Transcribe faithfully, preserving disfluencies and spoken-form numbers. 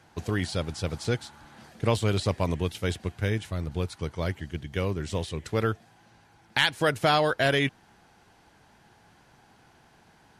three seven seven six. You can also hit us up on the Blitz Facebook page. Find the Blitz, click like, you're good to go. There's also Twitter, at Fred Faour, at A.